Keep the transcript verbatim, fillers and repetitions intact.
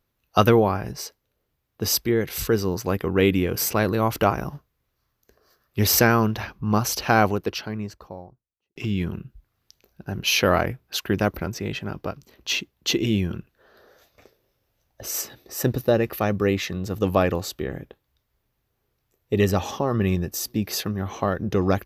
Otherwise, the spirit frizzles like a radio slightly off dial. Your sound must have what the Chinese call Qiyun. I'm sure I screwed that pronunciation up, but Qiyun. Sympathetic vibrations of the vital spirit. It is a harmony that speaks from your heart direct